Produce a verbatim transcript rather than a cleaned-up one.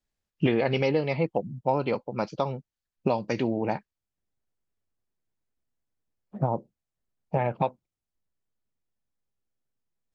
หรืออนิเมะเรื่องนี้ให้ผมเพราะว่าเดี๋ยวผมอาจจะต้องลองไปดูแหละครับใช่ครับ